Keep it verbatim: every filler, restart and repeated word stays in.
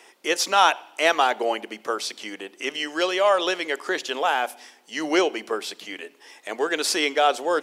It's not, am I going to be persecuted? If you really are living a Christian life, you will be persecuted. And we're going to see in God's word